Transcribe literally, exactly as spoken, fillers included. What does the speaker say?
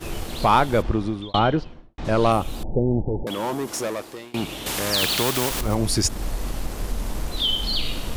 paga para os usuários, ela tem um tokenomics, ela tem é, todo é um sistema